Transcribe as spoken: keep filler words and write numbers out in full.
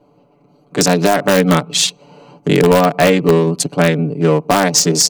because I doubt very much that you are able to claim that your biases